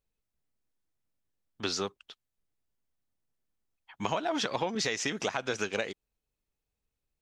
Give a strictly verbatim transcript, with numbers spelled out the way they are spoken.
بالظبط. ما هو لا، مش هو مش هيسيبك لحد ما تغرقي.